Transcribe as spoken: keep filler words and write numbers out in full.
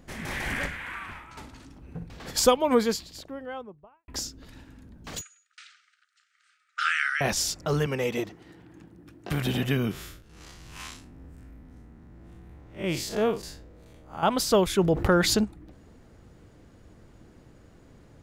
Someone was just screwing around the box. Yes, eliminated. Do-do-do-do. Hey, so I'm a sociable person.